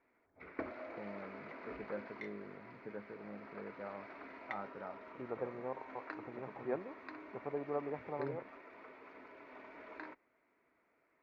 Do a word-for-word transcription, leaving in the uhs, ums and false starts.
con ese pedazo que ese pedazo como que se le había quedado atrás. ¿Y lo terminó, lo terminó escupiendo? ¿Después de que tú le aplicaste la manera?